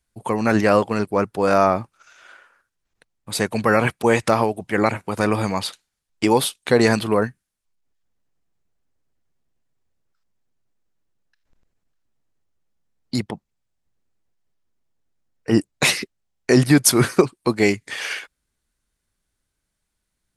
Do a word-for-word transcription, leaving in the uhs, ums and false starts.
buscar un aliado con el cual pueda, no sé, comparar respuestas o copiar las respuestas de los demás. ¿Y vos qué harías en su lugar? Y po- el, el YouTube, ok.